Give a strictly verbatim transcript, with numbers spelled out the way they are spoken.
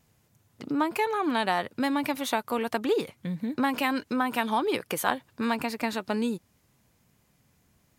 Man kan hamna där, men man kan försöka att låta bli. Mm-hmm. Man kan, man kan ha mjukisar, men man kanske kan köpa ny.